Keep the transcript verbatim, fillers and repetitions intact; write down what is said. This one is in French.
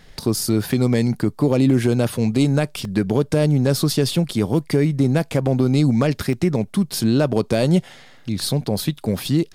ce phénomène que Coralie Lejeune a fondé N A C de Bretagne, une association qui recueille des N A C abandonnés ou maltraités dans toute la Bretagne. Ils sont ensuite confiés